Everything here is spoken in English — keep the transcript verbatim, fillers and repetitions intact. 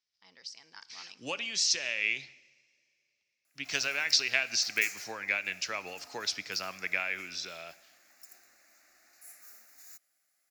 I understand not running. What do you say, because I've actually had this debate before and gotten in trouble, of course, because I'm the guy who's uh,